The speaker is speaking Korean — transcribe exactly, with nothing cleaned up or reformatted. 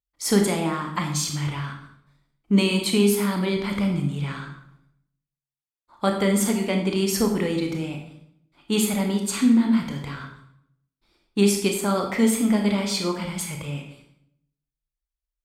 소자야 안심하라. 내 죄 사함을 받았느니라. 어떤 서기관들이 속으로 이르되 이 사람이 참남하도다. 예수께서 그 생각을 아시고 가라사대